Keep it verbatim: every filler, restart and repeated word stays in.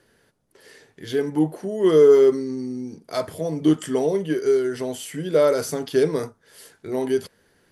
J'aime beaucoup euh, apprendre d'autres langues. Euh, j'en suis là à la cinquième langue étrangère.